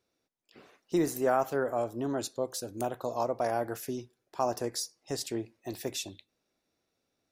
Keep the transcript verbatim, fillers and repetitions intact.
He was the author of numerous books of medical autobiography, politics, history, and fiction.